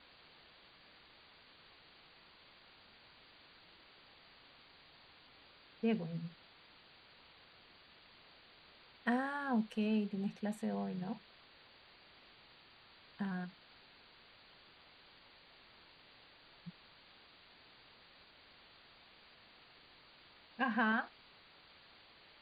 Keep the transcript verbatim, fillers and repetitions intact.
Qué bueno. Ah, ok, tienes clase hoy, ¿no? Ah, ajá.